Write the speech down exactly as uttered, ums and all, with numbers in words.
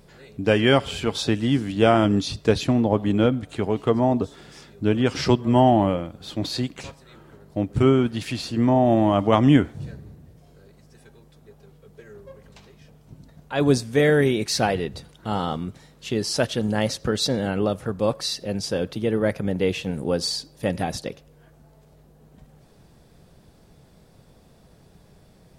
D'ailleurs, sur ces livres, il y a une citation de Robin Hood qui recommande de lire chaudement euh, son cycle. On peut difficilement avoir mieux. I was very excited. Um, she is such a nice person, and I love her books, and so to get a recommendation was fantastic.